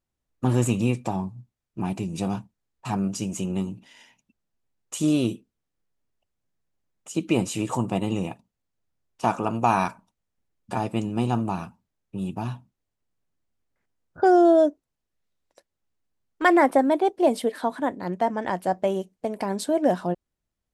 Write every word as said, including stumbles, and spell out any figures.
มันคือสิ่งที่ตองหมายถึงใช่ปะทำสิ่งสิ่งหนึ่งที่ที่เปลี่ยนชีวิตคนไปได้เลยอะจากลำบากกลายเป็นไม่ลำบากมีปะคือมันอาจจะไม่ได้เปลี่ยนชีวิตเขาขนาดนั้นแต่มันอาจจะไปเป็นการช่วยเหลือเขา